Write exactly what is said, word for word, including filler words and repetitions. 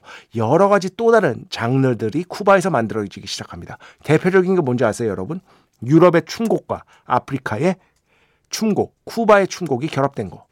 여러 가지 또 다른 장르들이 쿠바에서 만들어지기 시작합니다. 대표적인 게 뭔지 아세요, 여러분? 유럽의 춤곡과 아프리카의 춤곡, 쿠바의 춤곡이 결합된 거.